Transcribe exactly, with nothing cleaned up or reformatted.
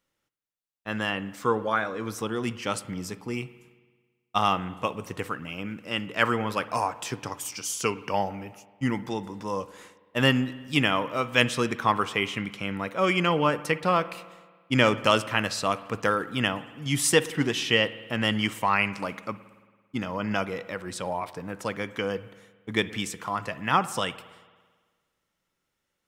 And then for a while, it was literally just Musical.ly, um, but with a different name. And everyone was like, oh, TikTok's just so dumb. It's, you know, blah, blah, blah. And then, you know, eventually the conversation became like, oh, you know what? TikTok, you know, does kind of suck, but they're, you know, you sift through the shit and then you find like a, you know, a nugget every so often. It's like a good, a good piece of content. And now it's like,